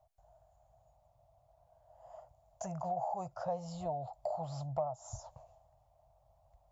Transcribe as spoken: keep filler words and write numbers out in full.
ты глухой козел кузбасс